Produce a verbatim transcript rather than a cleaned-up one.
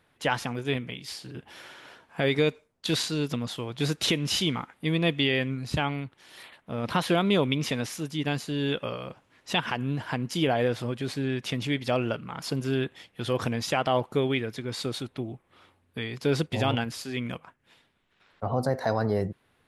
家乡的这些美食。还有一个就是怎么说，就是天气嘛，因为那边像呃，它虽然没有明显的四季，但是呃，像寒寒季来的时候，就是天气会比较冷嘛，甚至有时候可能下到个位的这个摄氏度，对，这是比较难哦，适应的吧。然后在台湾也